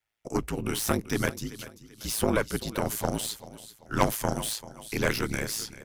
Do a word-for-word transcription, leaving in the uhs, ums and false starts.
autour de cinq thématiques qui sont la petite enfance, l'enfance et la jeunesse.